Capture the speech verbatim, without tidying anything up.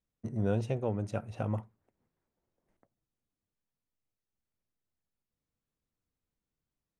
你你能先跟我们讲一下吗？